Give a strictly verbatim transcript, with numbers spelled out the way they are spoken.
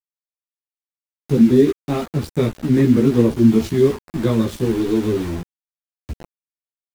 També ha estat membre de la Fundació Gal·la Salvador Dalí.